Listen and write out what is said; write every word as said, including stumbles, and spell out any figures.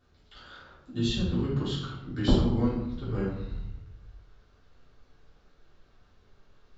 Десятый выпуск бесогон тв.